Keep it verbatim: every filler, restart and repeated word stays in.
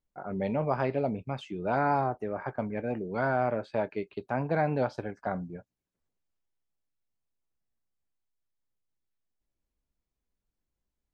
Al menos vas a ir a la misma ciudad, te vas a cambiar de lugar, o sea, ¿qué, qué tan grande va a ser el cambio?